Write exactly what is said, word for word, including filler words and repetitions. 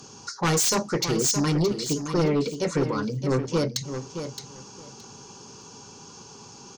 Why Socrates minutely queried everyone who appeared to